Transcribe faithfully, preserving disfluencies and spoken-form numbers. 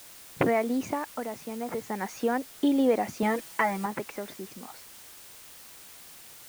Realiza oraciones de sanación y liberación además de exorcismos.